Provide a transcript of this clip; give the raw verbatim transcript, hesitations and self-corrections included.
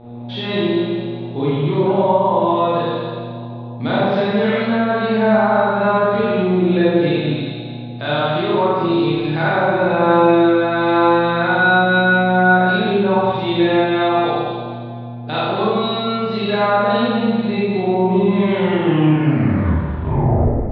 شيء يراد ما سمعنا بهذا في الملة الآخرة إن هذا إلا اختلاق أأنزل عليه الذكر من